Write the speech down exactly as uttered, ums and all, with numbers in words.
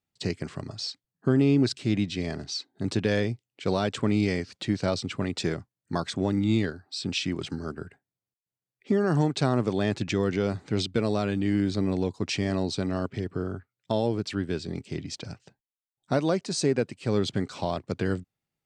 taken from us. Her name was Katie Janis, and today, July twenty-eighth, two thousand twenty-two, marks one year since she was murdered. Here in our hometown of Atlanta, Georgia, there's been a lot of news on the local channels and our paper, all of it's revisiting Katie's death. I'd like to say that the killer's been caught, but there have